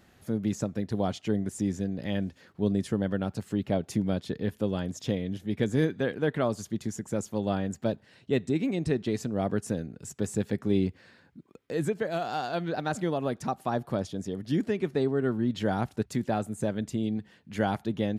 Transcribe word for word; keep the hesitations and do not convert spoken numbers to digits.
It would be something to watch during the season, and we'll need to remember not to freak out too much if the lines change, because it, there there could always just be two successful lines. But yeah, digging into Jason Robertson specifically, is it fair? Uh, I'm, I'm asking you a lot of like top five questions here. Do you think if they were to redraft the two thousand seventeen draft again